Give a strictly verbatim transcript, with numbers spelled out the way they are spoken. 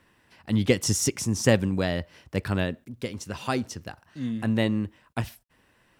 And you get to six and seven where they're kind of getting to the height of that. Mm. And then I,